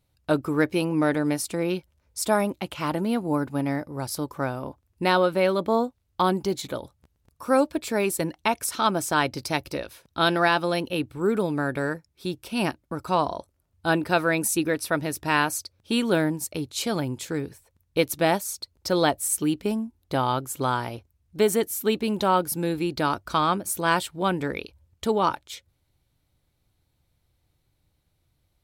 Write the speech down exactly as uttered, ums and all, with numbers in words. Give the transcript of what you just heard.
a gripping murder mystery starring Academy Award winner Russell Crowe. Now available on digital. Crowe portrays an ex-homicide detective unraveling a brutal murder he can't recall. Uncovering secrets from his past, he learns a chilling truth. It's best to let sleeping dogs lie. Visit sleepingdogsmovie.com slash Wondery to watch.